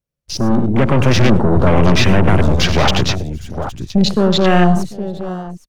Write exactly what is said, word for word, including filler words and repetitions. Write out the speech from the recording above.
Jaką część rynku udało nam się najbardziej przywłaszczyć? Myślę, że